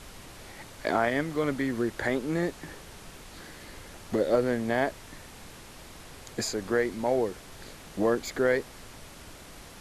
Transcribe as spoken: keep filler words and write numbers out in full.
I am going to be repainting it, but other than that, it's a great mower. Works great.